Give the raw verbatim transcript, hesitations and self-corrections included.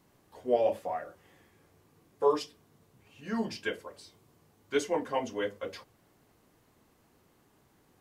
qualifier. First, huge difference. This one comes with a